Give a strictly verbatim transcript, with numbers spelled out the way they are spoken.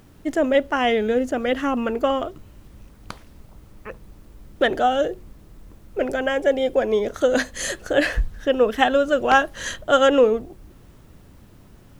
ที่จะไม่ไปหรือเรื่องที่จะไม่ทำมันก็มันก็มันก็น่าจะดีกว่านี้คือคือคือหนูแค่รู้สึกว่าเออหนู